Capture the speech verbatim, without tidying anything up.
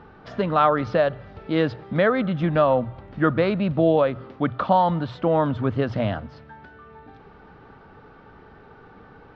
Next thing Lowry said is, Mary, did you know your baby boy would calm the storms with his hands?